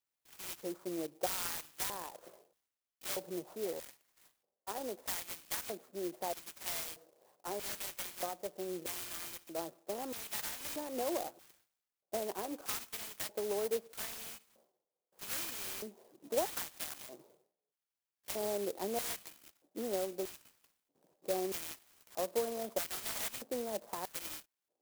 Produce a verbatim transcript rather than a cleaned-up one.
communication with God back open this year. I'm excited. That makes me excited because I know that there's lots of things going on with my family that I did not know of. And I'm confident that the Lord is praying through me for my family. And I know, you know, the, again, California, I don't know everything that's happening.